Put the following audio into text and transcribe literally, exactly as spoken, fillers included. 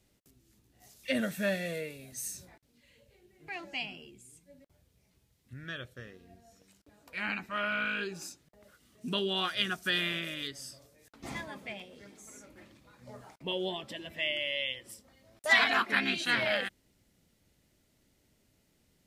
Interface. Prophase. Metaphase. Anaphase. More interface. Telephase. More telephase. Cytocognition.